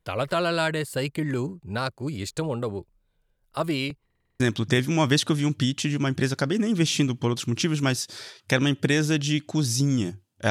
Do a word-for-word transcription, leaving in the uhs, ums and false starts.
తళతళలాడే సైకిళ్ళు నాకు ఇష్టం ఉండవు. అవి Por exemplo, teve uma vez que eu vi um pitch de uma empresa, acabei nem investindo por outros motivos, mas que era uma empresa de cozinha.